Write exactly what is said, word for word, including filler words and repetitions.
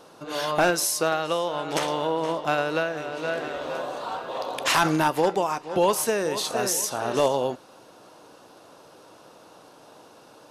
السلام علیکم. هم نوا با عباسش. السلام